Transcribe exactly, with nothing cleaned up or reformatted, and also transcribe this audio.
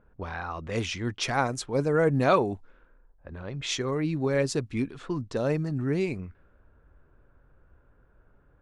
Well, there's your chance whether or no, and I'm sure he wears a beautiful diamond ring.